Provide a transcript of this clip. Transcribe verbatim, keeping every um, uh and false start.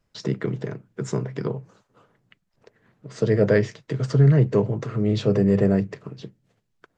していくみたいなやつなんだけど、それが大好きっていうか、それないと本当不眠症で寝れないって感じ。